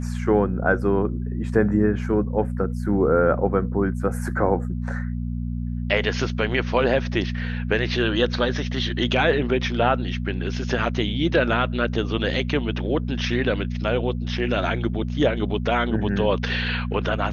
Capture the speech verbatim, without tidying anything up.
schon. Also ich tendiere schon oft dazu, äh, auf Impuls was zu kaufen. Ey, das ist bei mir voll heftig. Wenn ich, äh, jetzt weiß ich nicht, egal in welchem Laden ich bin, es ist ja, hat ja jeder Laden hat ja so eine Ecke mit roten Schildern, mit knallroten Schildern, Angebot hier, Angebot da, Angebot Mhm. dort. Und dann